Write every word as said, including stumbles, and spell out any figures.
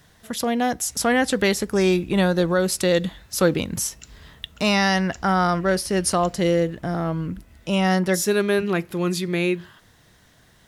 for soy nuts. Soy nuts are basically, you know, the roasted soybeans. And um, roasted, salted, um, and they're... Cinnamon, like the ones you made?